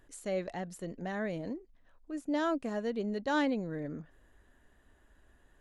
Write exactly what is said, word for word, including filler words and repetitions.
save absent Marian, was now gathered in the dining-room.